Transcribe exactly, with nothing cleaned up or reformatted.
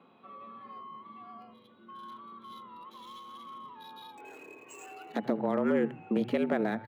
এত গরমের বিকেলবেলা